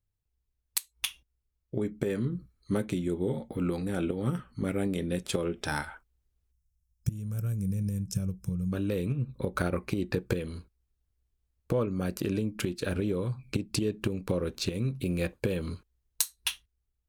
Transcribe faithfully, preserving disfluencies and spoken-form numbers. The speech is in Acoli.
Wi pem ma kiyubo olunge alunga ma rangine col tar. Pii ma rangine nen calo polo maleng okato ki ite pem. Pol mac electric aryo gitye tung poto ceng inget pem.